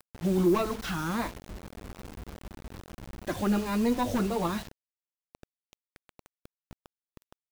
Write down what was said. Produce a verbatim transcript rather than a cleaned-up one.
กูรู้ว่าลูกค้าแต่คนทำงานแม่งก็คนปะวะ